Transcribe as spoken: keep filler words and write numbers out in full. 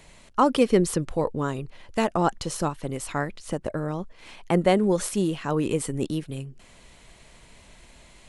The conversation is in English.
"I'll give him some port wine. That ought to soften his heart," said the Earl, "and then we'll see how he is in the evening."